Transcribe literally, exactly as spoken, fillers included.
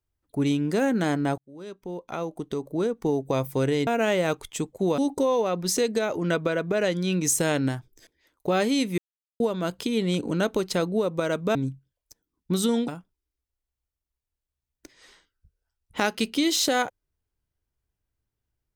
kulingana na kuwepo au kutokuwepo kwa foleni. Barabara ya kuchukua. Huko wa Busega una barabara nyingi sana. Kwa hivyo, kuwa makini unapochagua barabara. Mzunguko. Hakikisha